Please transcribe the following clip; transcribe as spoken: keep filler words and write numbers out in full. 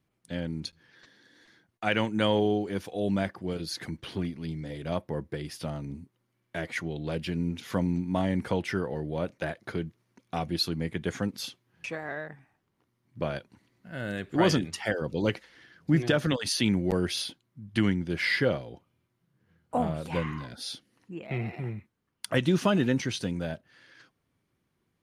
And I don't know if Olmec was completely made up or based on actual legend from Mayan culture or what. That could obviously make a difference. Sure. But uh, it wasn't didn't. terrible. Like, we've yeah. definitely seen worse doing this show uh, oh, yeah. than this. Yeah. Mm-hmm. I do find it interesting that